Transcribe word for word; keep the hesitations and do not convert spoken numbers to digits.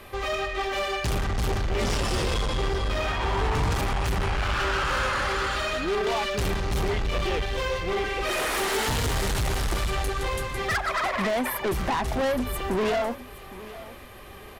You're watching Sweet Edition. Sweet Edition. This is Backwoods Real